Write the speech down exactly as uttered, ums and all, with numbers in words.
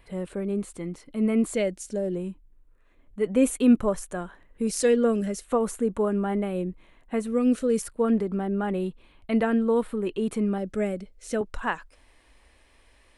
at her for an instant, and then said slowly, "That this impostor, who so long has falsely borne my name, has wrongfully squandered my money, and unlawfully eaten my bread, shall pack